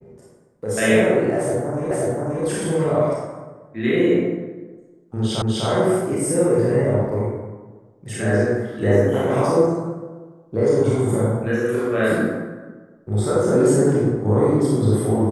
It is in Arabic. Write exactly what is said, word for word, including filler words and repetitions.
بس انا ايوه. للاسف للاسف ما بقتش اشوف منها اكتر. ليه؟ مش مش عارف ايه السبب اللي خلاني ابطله. مش لازم عارف، يعني لازم في حاجه تشوفه. حصلت. لازم اشوفه فعلا. لازم تشوفه فعلا. مسلسل لسه نازل قريب اسمه ذا فول.